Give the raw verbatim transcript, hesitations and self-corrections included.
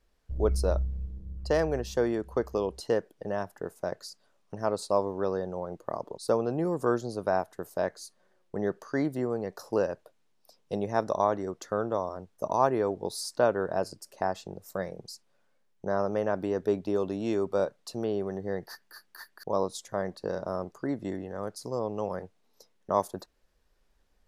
What's up? Today I'm going to show you a quick little tip in After Effects on how to solve a really annoying problem. So in the newer versions of After Effects, when you're previewing a clip and you have the audio turned on, the audio will stutter as it's caching the frames. Now that may not be a big deal to you, but to me, when you're hearing while it's trying to um, preview, you know, it's a little annoying. And often